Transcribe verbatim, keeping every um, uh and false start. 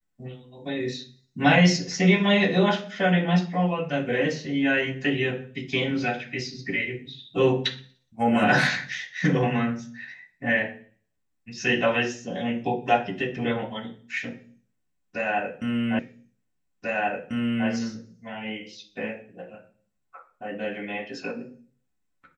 Não, não conheço. Mas seria mais, eu acho que puxaria mais para o lado da Grécia e aí teria pequenos artifícios gregos, ou roma, romanos. É, não sei, talvez é um pouco da arquitetura romana, puxa, da, da, mais, mais perto da, da Idade Média, sabe?